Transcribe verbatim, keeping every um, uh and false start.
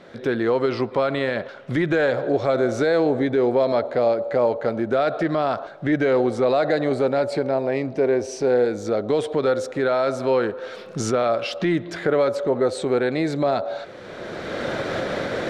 Ove županije vide u ha de zeu, vide u vama ka, kao kandidatima, vide u zalaganju za nacionalne interese, za gospodarski razvoj, za štit hrvatskoga suverenizma.